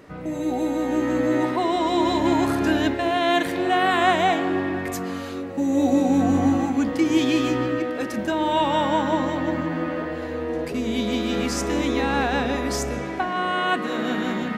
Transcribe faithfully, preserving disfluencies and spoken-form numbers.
Hoe hoog de berg lijkt, hoe diep het dal, kies de juiste paden.